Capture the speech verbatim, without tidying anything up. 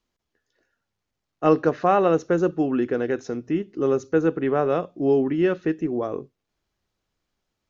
El que fa a la despesa pública en aquest sentit, la despesa privada ho hauria fet igual.